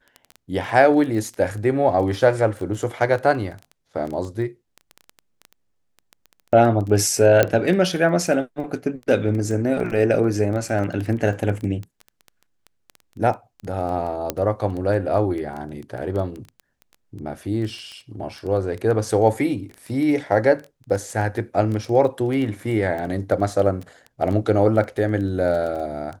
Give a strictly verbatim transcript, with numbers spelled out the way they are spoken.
يحاول يستخدمه او يشغل فلوسه في حاجة تانية. فاهم قصدي؟ فاهمك، بس آه، طب ايه المشاريع مثلا ممكن تبدأ بميزانية قليلة قوي زي مثلا ألفين تلات آلاف جنيه؟ لا، ده ده رقم قليل قوي يعني، تقريبا ما فيش مشروع زي كده. بس هو في في حاجات، بس هتبقى المشوار طويل فيها. يعني انت مثلا، انا ممكن اقول لك تعمل